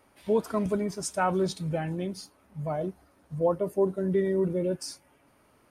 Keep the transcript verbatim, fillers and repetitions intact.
Both companies established brand names, while Waterford continued with its